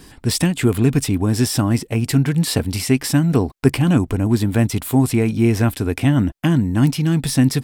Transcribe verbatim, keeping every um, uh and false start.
The Statue of Liberty wears a size eight hundred seventy-six sandal. The can opener was invented forty-eight years after the can, and ninety-nine percent of